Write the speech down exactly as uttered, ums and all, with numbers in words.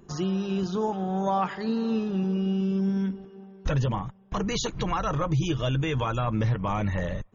अज़ीज़ुर रहीम। तर्जुमा, और बेशक तुम्हारा रब ही गलबे वाला मेहरबान है।